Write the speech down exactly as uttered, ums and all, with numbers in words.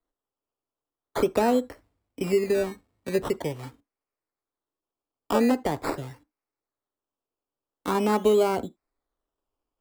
Читает Юлия Вацикова. Аннотация. Она была